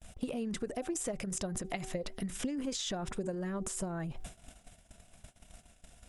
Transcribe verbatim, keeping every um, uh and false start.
He aimed with every circumstance of effort and flew his shaft with a loud sigh.